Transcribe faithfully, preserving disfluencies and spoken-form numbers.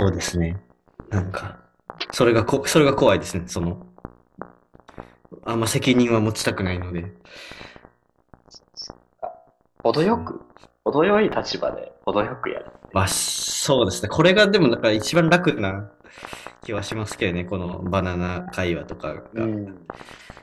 そうですね。なんか、それがこ、それが怖いですね。その、あんま責任は持ちたくないので。程よく、程よい立場で程よくやる。まあ、そうですね。これがでもなんか一番楽な気はしますけどね。このバナナ会話とかが。うん。